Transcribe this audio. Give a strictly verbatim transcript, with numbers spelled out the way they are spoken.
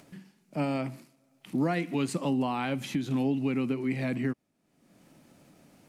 uh, Wright was alive. She was an old widow that we had here.